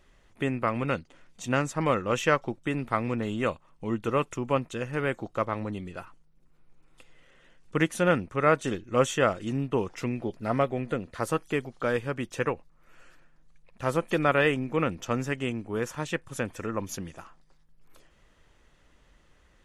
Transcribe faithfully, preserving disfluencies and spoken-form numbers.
빈 방문은 지난 삼월 러시아 국빈 방문에 이어 올 들어 두 번째 해외 국가 방문입니다. 브릭스는 브라질, 러시아, 인도, 중국, 남아공 등 다섯 개 국가의 협의체로 다섯 개 나라의 인구는 전 세계 인구의 사십 퍼센트를 넘습니다.